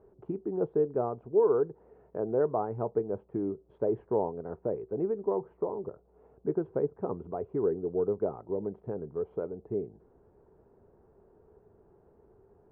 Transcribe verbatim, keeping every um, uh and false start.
keeping us in God's Word, and thereby helping us to stay strong in our faith and even grow stronger, because faith comes by hearing the Word of God. Romans ten and verse seventeen.